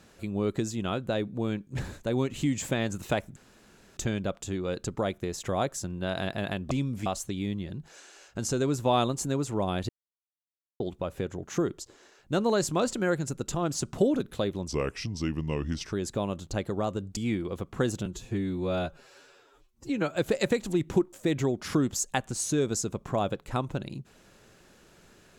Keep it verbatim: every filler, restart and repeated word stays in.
workers, you know, they weren't they weren't huge fans of the fact that they turned up to uh, to break their strikes and uh, and, and dim-vast the union. And so there was violence and there was rioting by federal troops. Nonetheless, most Americans at the time supported Cleveland's actions, even though history has gone on to take a rather view of a president who, uh, you know, eff- effectively put federal troops at the service of a private company.